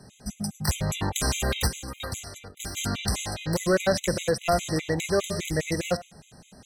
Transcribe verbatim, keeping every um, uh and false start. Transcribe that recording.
Muy buenas, ¿qué tal están? Bienvenidos, bienvenidas